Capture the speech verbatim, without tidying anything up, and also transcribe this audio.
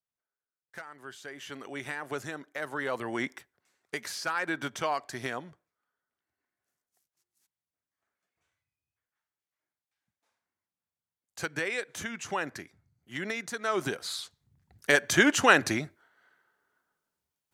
conversation that we have with him every other week. Excited to talk to him. Today at two twenty, you need to know this. At two twenty,